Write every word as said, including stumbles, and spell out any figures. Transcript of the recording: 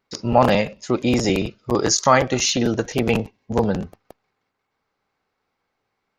Monet through Easy, who is trying to shield the thieving woman.